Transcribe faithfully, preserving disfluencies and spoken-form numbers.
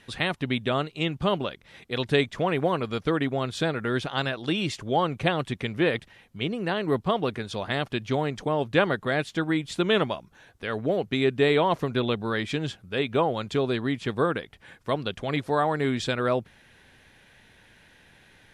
have to be done in public. It'll take twenty-one of the thirty-one senators on at least one count to convict, meaning nine Republicans will have to join twelve Democrats to reach the minimum. There won't be a day off from deliberations. They go until they reach a verdict. From the twenty-four hour News Center, L.